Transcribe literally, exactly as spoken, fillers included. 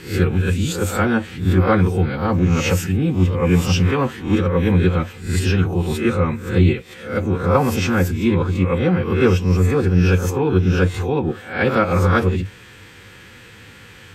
есть социально интеллектуальным духовным, да, будем общаться с людьми, будет проблема с нашим телом, будет проблема где-то достижения какого-то успеха в карьере. Так вот, когда у нас начинаются где-либо какие проблемы, то первое, что нужно сделать, это не бежать к астрологу, это не бежать к психологу, а это разобрать вот эти